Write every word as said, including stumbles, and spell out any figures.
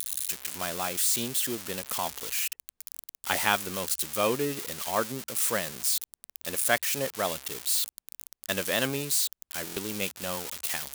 of my life seems to have been accomplished. I have the most devoted and ardent of friends, and affectionate relatives, and of enemies I really make no account.